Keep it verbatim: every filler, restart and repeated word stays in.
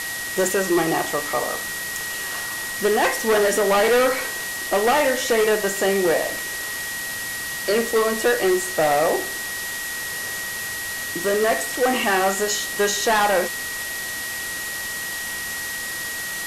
This is my natural color. The next one is a lighter, a lighter shade of the same wig. Influencer Inspo. The next one has the, sh the shadow.